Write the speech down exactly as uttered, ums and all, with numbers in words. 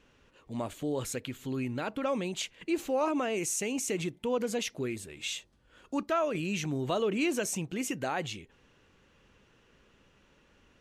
Uma força que flui naturalmente e forma a essência de todas as coisas. O taoísmo valoriza a simplicidade,